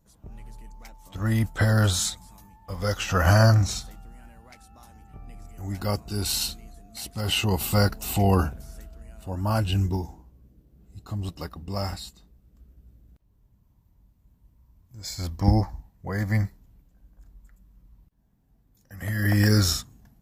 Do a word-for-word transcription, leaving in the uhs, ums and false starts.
three pairs of extra hands. And we got this special effect for for Majin Buu. He comes with like a blast. This is Buu waving. And here he is